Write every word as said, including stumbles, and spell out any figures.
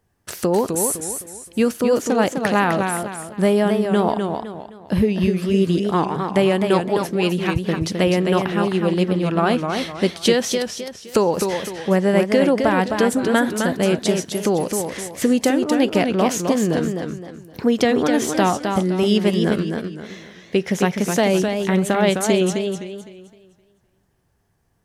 thoughts. thoughts. Your thoughts, Your thoughts are like, are like clouds. clouds. They are, they are not, not who you who really are. are. They are they not are what's not really happened. happened. They are they not are how you are living your life. life. They're just, just thoughts. thoughts. Whether they're good or bad doesn't matter. They are just thoughts. So we don't want to get lost in them. We don't want to start believing them. Because like I say, anxiety